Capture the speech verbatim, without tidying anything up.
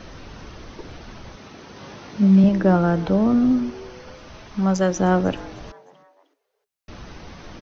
мегалодон мозазавр.